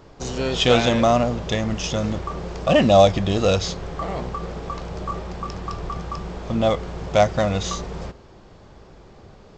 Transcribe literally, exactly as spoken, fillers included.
Shows the amount of damage done. I didn't know I could do this. Oh. I've never. Background is